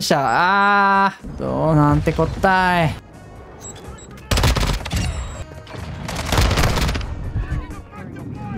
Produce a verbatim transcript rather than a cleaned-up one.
しゃあーどうなんてこったい。